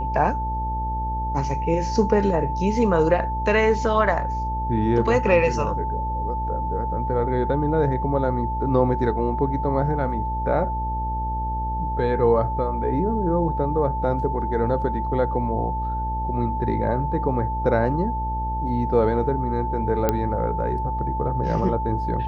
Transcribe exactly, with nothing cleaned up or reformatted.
¿Está? Pasa que es súper larguísima, dura tres horas. Sí, ¿Tú es puedes creer bastante eso? larga, bastante, bastante larga. Yo también la dejé como a la mitad, no, mentira, como un poquito más de la mitad, pero hasta donde iba me iba gustando bastante porque era una película como, como intrigante, como extraña, y todavía no terminé de entenderla bien, la verdad, y esas películas me llaman la atención.